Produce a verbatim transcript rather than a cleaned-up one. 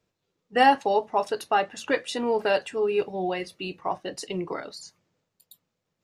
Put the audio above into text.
Therefore, profit by prescription will virtually always be profit in gross.